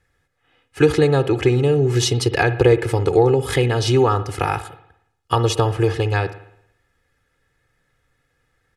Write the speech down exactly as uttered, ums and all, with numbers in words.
Vluchtelingen uit Oekraïne hoeven sinds het uitbreken van de oorlog geen asiel aan te vragen, anders dan vluchtelingen uit